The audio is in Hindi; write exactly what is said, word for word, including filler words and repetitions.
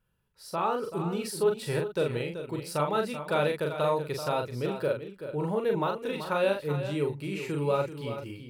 साल उन्नीस सौ छिहत्तर में कुछ सामाजिक कार्यकर्ताओं के साथ मिलकर उन्होंने मातृछाया एनजीओ की शुरुआत की थी।